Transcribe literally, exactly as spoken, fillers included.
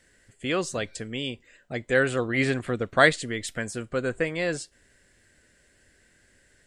feels like to me. Like there's a reason for the price to be expensive, but the thing is,